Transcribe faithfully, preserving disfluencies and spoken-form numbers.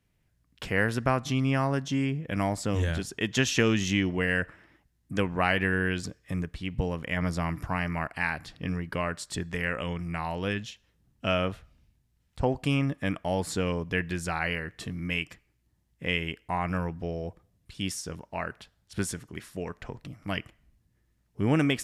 cares about genealogy, and also yeah. just it just shows you where the writers and the people of Amazon Prime are at in regards to their own knowledge of Tolkien, and also their desire to make a honorable piece of art specifically for Tolkien. Like, we want to make